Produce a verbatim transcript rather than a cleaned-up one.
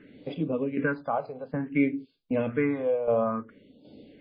actually Bhagavad Gita starts in the sense कि यहाँ पे